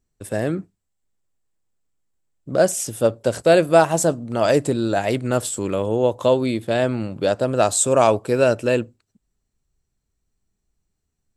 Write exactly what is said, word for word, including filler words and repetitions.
فاهم؟ بس فبتختلف بقى حسب نوعية اللعيب نفسه. لو هو قوي فاهم وبيعتمد على السرعة وكده هتلاقي ال-